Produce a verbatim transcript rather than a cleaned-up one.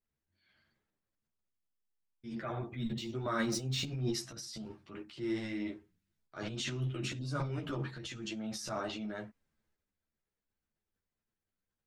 Fica um pedido mais intimista, assim, porque a gente u- utiliza muito o aplicativo de mensagem, né?